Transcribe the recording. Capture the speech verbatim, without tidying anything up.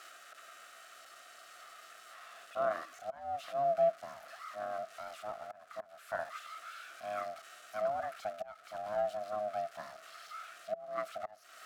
Alright, so now it's going back down. Uh, I thought we were going to put it first. And in order to get to Mars and Zone Bay five, you will have to go